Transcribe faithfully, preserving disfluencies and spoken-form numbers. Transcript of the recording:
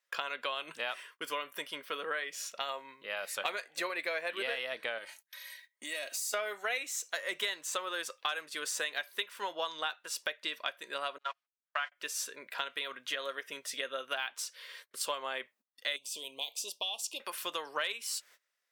kind of gone yep. with what I'm thinking for the race. Um, yeah, so... I'm, do you want me to go ahead with yeah, it? Yeah, yeah, go. Yeah, so race, again, some of those items you were saying, I think from a one-lap perspective, I think they'll have enough practice and kind of being able to gel everything together that that's why my eggs are in Max's basket. But for the race,